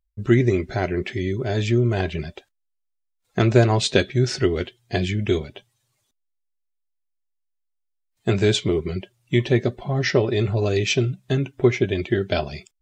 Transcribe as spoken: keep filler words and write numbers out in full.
breathing pattern to you as you imagine it, and then I'll step you through it as you do it. In this movement, you take a partial inhalation and push it into your belly.